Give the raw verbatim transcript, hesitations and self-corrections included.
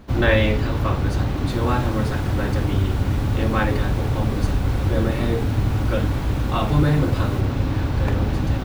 ในทางฝั่งบริษัทผมเชื่อว่าทางบริษัทกำลังจะมีนโยบายในการปกป้องบริษัทเพื่อไม่ให้เกิดเพื่อไม่ให้มันพัง